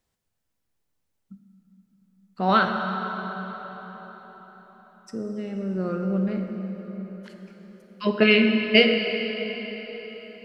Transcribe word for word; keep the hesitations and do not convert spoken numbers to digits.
Có à? Chưa nghe bao giờ luôn đấy. Ok, thế